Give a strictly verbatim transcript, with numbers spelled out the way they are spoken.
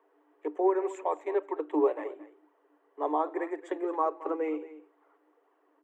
എപ്പോഴും സ്വാധീനപ്പെടുത്തുവാനായി നാം ആഗ്രഹിച്ചെങ്കിൽ മാത്രമേ